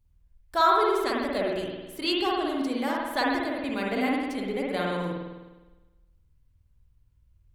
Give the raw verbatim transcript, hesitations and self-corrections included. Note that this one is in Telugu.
కావలి సంతకవిటి శ్రీకాకుళం జిల్లా సంతకవిటి మండలానికి చెందిన గ్రామము.